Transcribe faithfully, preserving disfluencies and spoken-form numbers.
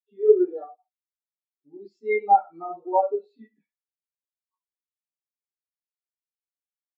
sur le lien. Vous poussez ma main droite au-dessus.